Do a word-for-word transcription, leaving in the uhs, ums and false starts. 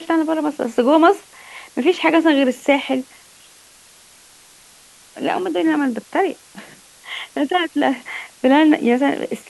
انا بره مصر، بس جوه مصر مفيش حاجه مثلا غير الساحل. لا هم دول اللي انا بتريق. مثلا لا، فلان يعني مثلا